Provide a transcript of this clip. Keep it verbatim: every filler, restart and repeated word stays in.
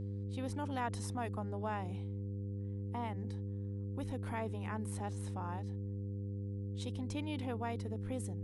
She was not allowed to smoke on the way, and, with her craving unsatisfied, she continued her way to the prison.